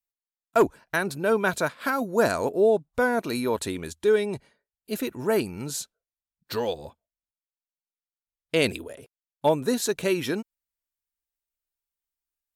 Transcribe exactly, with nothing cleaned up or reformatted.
Oh, and no matter how well or badly your team is doing, if it rains, draw. Anyway, on this occasion,